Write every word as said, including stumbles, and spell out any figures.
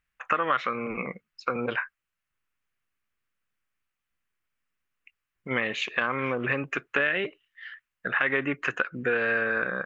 احترم عشان عشان نلحق. ماشي يا عم، الهنت بتاعي الحاجة دي بتت... ب...